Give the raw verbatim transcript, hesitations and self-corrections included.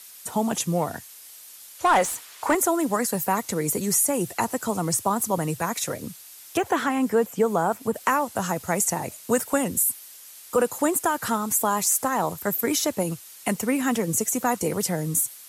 so much more. Plus, Quince only works with factories that use safe, ethical, and responsible manufacturing. Get the high-end goods you'll love without the high price tag with Quince. Go to quince.com slash style for free shipping and three sixty-five day returns.